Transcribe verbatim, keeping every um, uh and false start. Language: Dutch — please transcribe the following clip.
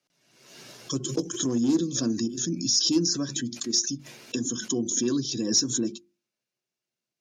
Het octrooieren van leven is geen zwart-wit kwestie en vertoont vele grijze vlekken.